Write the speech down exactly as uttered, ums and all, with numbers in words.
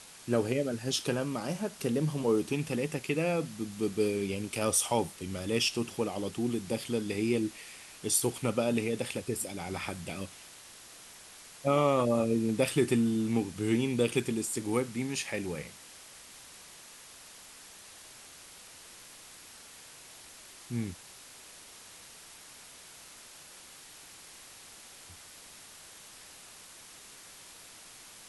لو هي ملهاش كلام معاها تكلمها مرتين تلاتة كده ب... ب... ب... يعني كأصحاب، معلاش تدخل على طول الدخلة اللي هي ال- السخنة بقى، اللي هي داخلة تسأل على حد أو اه دخلة المخبرين، دخلة الاستجواب دي مش حلوة يعني. امم.